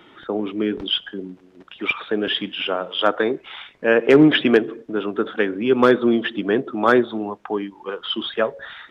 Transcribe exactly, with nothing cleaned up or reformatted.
são os meses que, que os recém-nascidos já, já têm. É um investimento da Junta de Freguesia, mais um investimento, mais um apoio social